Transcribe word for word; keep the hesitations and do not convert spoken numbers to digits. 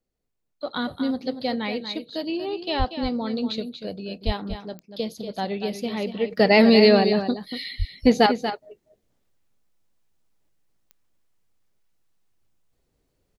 तो आपने मतलब क्या नाइट शिफ्ट करी है कि आपने मॉर्निंग शिफ्ट करी है, क्या मतलब कैसे बता रहे हो, जैसे हाइब्रिड करा है मेरे वाला हिसाब से?